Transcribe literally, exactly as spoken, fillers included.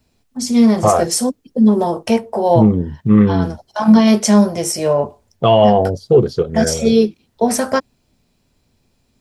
もしれないですけど、はい。そういうのも結構、うん、うあの、ん。考えちゃうんですよ。なんか、ああ、そうですよね。私、大阪